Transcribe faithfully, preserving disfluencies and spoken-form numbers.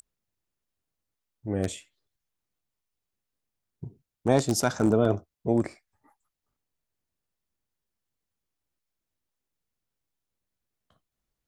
ماشي. ماشي نسخن دماغنا، قول.